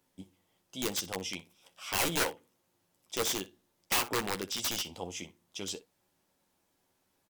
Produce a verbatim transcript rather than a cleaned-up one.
低延迟通讯，还有就是大规模的机器型通讯，就是